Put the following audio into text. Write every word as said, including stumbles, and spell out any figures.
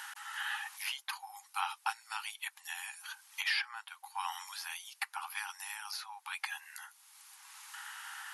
Il y trouve par Anne-Marie Ebner et Chemin de croix en mosaïque par Werner Zurbriggen.